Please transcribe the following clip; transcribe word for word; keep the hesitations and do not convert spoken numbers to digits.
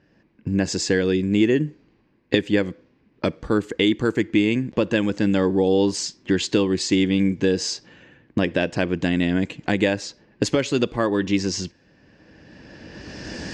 necessarily needed if you have a perf a perfect being, but then within their roles, you're still receiving this, like that type of dynamic, I guess. Especially the part where Jesus is